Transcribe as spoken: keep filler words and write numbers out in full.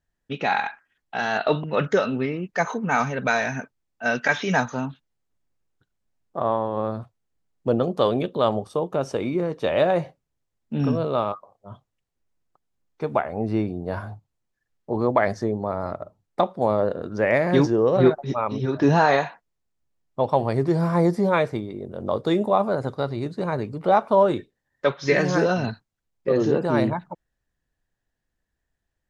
Với cả à, ông ấn tượng với ca khúc nào hay là bài ờ, ca sĩ nào không? Ờ, mình ấn tượng nhất là một số ca sĩ trẻ ấy, có Ừ. nghĩa là cái bạn gì nhỉ? Một cái bạn gì mà tóc mà rẽ Hiếu giữa Hiếu ra mà Hiếu thứ hai á. không, không phải Hiếu thứ hai. Hiếu thứ hai thì nổi tiếng quá, với lại thật ra thì Hiếu thứ hai thì cứ rap thôi. Tóc Hiếu rẽ thứ hai giữa thì à? Rẽ ừ Hiếu giữa thứ hai thì hát không.